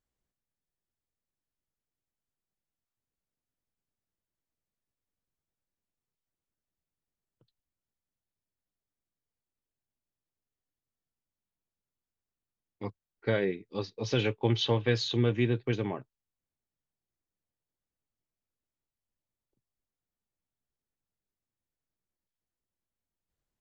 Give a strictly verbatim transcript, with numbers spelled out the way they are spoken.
Ok. Ou, ou seja, como se houvesse uma vida depois da morte.